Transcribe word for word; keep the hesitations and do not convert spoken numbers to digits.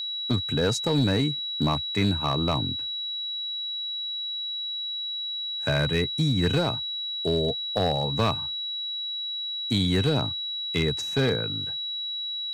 Uppläst av mig, Martin Halland. Här är Ira och Ava. Ira är ett föl.